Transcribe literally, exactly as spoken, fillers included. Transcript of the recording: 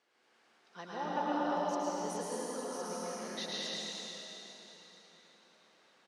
I'm on about invisible cosmic connections.